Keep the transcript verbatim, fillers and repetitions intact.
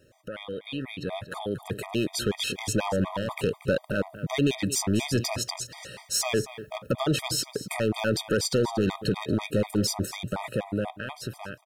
Braille e-reader called the Canute, which is now on the market, but uh, they needed some user tests. So a bunch of us came down to Bristol, we looked at it and we gave them some feedback, and uh, out of that